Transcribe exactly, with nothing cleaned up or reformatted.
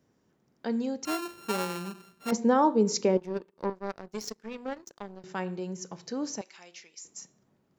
A Newton hearing has now been scheduled over a disagreement on the findings of two psychiatrists.